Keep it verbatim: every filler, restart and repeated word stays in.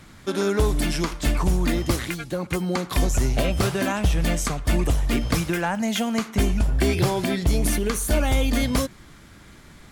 De l'eau toujours qui coule et des rides un peu moins creusées. On veut de la jeunesse en poudre et puis de la neige en été. Des grands buildings sous le soleil, des mots